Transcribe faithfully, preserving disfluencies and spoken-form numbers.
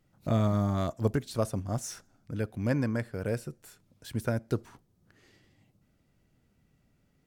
А, въпреки, че това съм аз, нали, ако мен не ме харесат, ще ми стане тъпо.